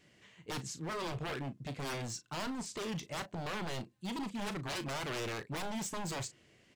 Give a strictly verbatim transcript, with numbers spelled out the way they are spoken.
It's really important because on the stage at the moment, even if you have a great moderator, when these things are